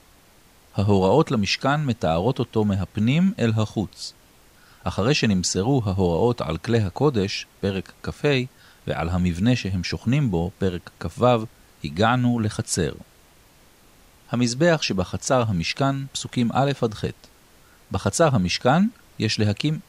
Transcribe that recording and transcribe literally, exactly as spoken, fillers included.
ההוראות למשכן מתארות אותו מהפנים אל החוץ. אחרי שנמסרו ההוראות על כלי הקודש, פרק כ"ה, ועל המבנה שהם שוכנים בו, פרק כ"ו, הגענו לחצר. המזבח שבחצר המשכן, פסוקים א' עד ח'. בחצר המשכן יש להקים